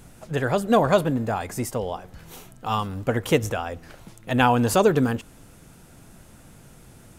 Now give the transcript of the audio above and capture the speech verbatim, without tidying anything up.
Did her husband? No, her husband didn't die because he's still alive. Um, but her kids died. And now in this other dimension,